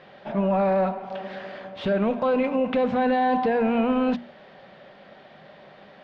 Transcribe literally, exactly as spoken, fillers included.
سنقرئك فلا تنسى